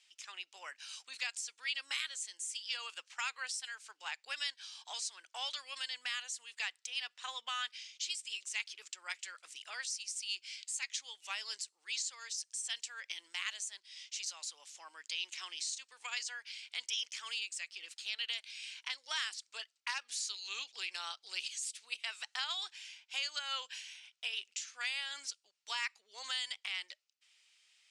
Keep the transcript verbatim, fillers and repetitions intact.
County Board. We've got Sabrina Madison, C E O of the Progress Center for Black Women, also an alderwoman in Madison. We've got Dana Pelabon. She's the executive director of the R C C Sexual Violence Resource Center in Madison. She's also a former Dane County supervisor and Dane County executive candidate. And last, but absolutely not least, we have Elle Halo, a trans Black woman and